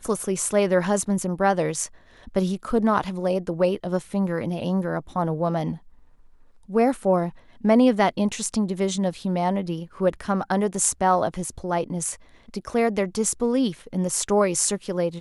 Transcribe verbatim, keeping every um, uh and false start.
ruthlessly slay their husbands and brothers, but he could not have laid the weight of a finger in anger upon a woman. Wherefore, many of that interesting division of humanity who had come under the spell of his politeness declared their disbelief in the stories circulated